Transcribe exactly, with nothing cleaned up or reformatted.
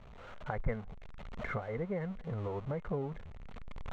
I can try it again and load my code.